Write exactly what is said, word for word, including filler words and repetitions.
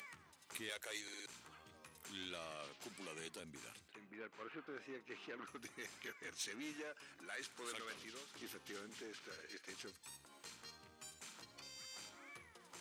que ha caído la cúpula de ETA en Vidar. En Vidar, por eso te decía que algo tiene que ver. Sevilla, la Expo del noventa y dos, y efectivamente este, este hecho